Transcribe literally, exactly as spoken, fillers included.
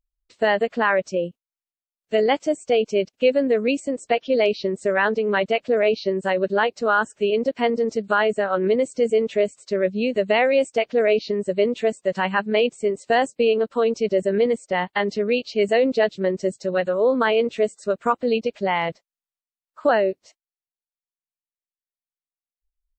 Further clarity. The letter stated, given the recent speculation surrounding my declarations, I would like to ask the independent advisor on ministers' interests to review the various declarations of interest that I have made since first being appointed as a minister, and to reach his own judgment as to whether all my interests were properly declared. Quote.